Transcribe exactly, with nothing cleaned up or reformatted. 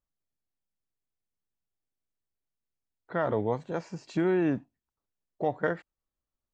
Cara, eu gosto de assistir qualquer